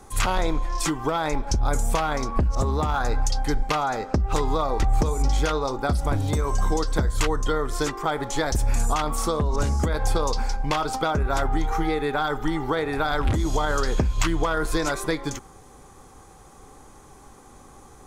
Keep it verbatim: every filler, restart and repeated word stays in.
Time to rhyme, I'm fine, a lie, goodbye, hello, floating jello, that's my neocortex, hors d'oeuvres and private jets, Ansel and Gretel, modest about it, I recreate it, I re-rate it, I rewire it, three wires in, I snake the